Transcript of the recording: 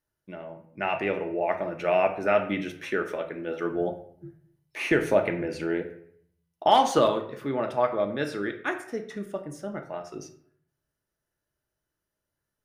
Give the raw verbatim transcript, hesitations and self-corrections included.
you know, not be able to walk on the job, because that would be just pure fucking miserable. Pure fucking misery. Also, if we want to talk about misery, I'd take two fucking summer classes.